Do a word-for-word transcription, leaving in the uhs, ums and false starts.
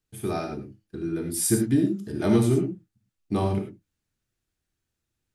في العالم؟ المسيسيبي، الامازون، نهر